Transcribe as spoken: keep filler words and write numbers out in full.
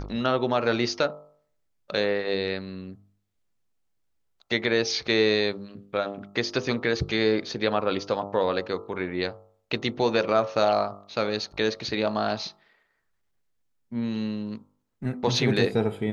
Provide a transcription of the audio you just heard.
un algo más realista, eh, ¿qué crees que, en plan, qué situación crees que sería más realista o más probable que ocurriría? ¿Qué tipo de raza, sabes, crees que sería más mm, Mm, No sé a qué te posible? refieres.